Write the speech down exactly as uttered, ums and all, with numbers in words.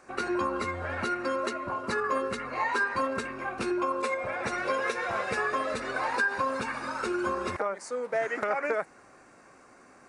Coming soon, baby, coming.